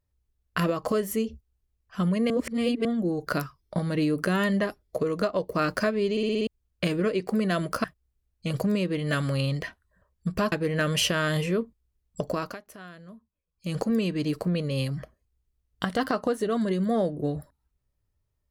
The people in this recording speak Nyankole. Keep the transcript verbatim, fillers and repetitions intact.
Abakozi hamwe n'ebihunguuka omuri Uganda kuruga okwa kabiri ebiro ikumi na mukaaga enkumi ibiri na mwenda mpaka abiri na mushanju okwa kataano enkumi ibiri ikumi n'emwe. Atakakozire omurimo ogwo